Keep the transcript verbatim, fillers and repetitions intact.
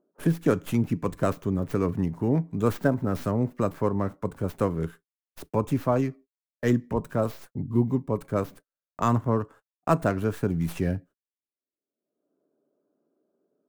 Wszystkie odcinki podcastu Na Celowniku dostępne są w platformach podcastowych Spotify, Apple Podcast, Google Podcast, Anchor, a także w serwisie